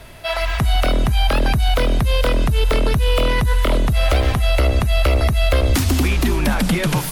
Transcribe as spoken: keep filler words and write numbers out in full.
We do not give a